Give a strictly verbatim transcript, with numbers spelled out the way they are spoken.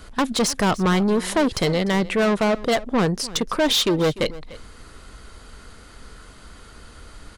I've just got my new phaeton, and I drove up at once to crush you with it.